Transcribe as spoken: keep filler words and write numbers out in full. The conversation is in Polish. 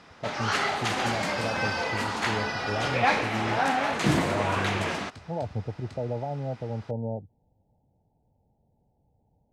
takim kilkunastolatach zyskuje popularność, czyli um, no właśnie to freestylowanie, to łączenie